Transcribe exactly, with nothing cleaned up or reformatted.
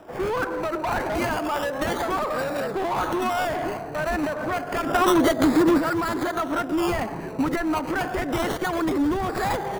बहुत बर्बाद किया हमारे देश को, बहुत हुआ है। अरे नफरत करता हूँ, मुझे किसी मुसलमान से नफरत नहीं है, मुझे नफरत है देश के उन हिंदुओं से